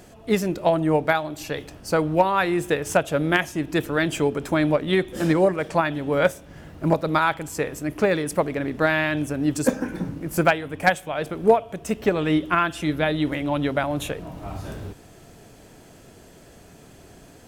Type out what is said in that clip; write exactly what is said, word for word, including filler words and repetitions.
isn't on your balance sheet. So why is there such a massive differential between what you and the auditor claim you're worth and what the market says? And clearly it's probably going to be brands and you've just, it's the value of the cash flows, but what particularly aren't you valuing on your balance sheet?